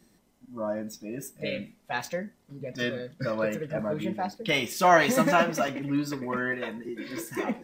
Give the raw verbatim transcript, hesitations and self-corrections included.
Ryan's face. And Dave, faster. You get to the, the, like, get to the conclusion faster. Okay, sorry. Sometimes I lose a word and it just happens.